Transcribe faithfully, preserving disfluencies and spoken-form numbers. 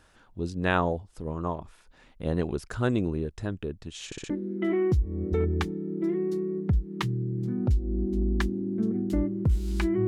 was now thrown off, and it was cunningly attempted to sh-